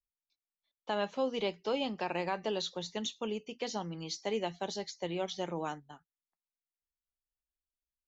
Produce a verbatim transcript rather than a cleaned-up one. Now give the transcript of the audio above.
També fou director i encarregat de les qüestions polítiques al Ministeri d'Afers Exteriors de Ruanda.